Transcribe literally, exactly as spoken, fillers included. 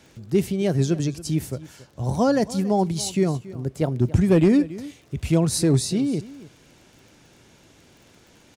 définir des objectifs relativement ambitieux en termes de plus-value. Et puis on le sait aussi,